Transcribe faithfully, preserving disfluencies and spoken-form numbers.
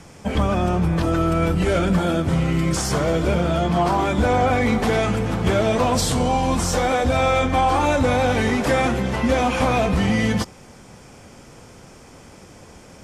محمد يا نبي سلام عليك، يا رسول سلام عليك، يا حبيب